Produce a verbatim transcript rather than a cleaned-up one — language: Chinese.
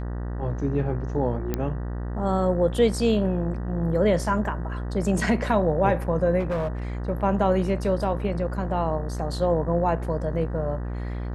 哦，最近还不错，你呢？呃，我最近嗯有点伤感吧，最近在看我外哦，婆的那个，就翻到了一些旧照片，就看到小时候我跟外婆的那个